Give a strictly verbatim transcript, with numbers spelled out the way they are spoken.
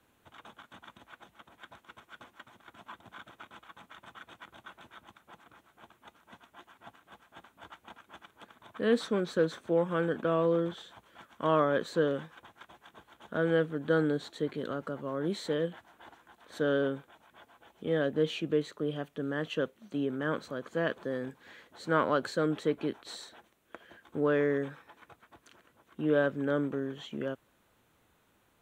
This one says four hundred dollars. Alright, so I've never done this ticket like I've already said. So, yeah, I guess you basically have to match up the amounts like that then. It's not like some tickets where you have numbers, you have